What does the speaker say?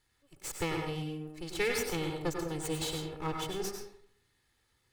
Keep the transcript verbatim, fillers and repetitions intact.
expanding features and customization options